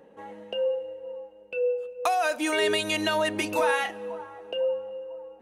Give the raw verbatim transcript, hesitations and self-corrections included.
Oh, if you lame and you know it, be quiet.